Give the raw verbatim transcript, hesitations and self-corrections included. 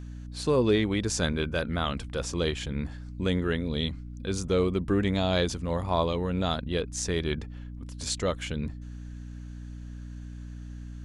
Slowly we descended that mount of desolation, lingeringly, as though the brooding eyes of Norhala were not yet sated with destruction.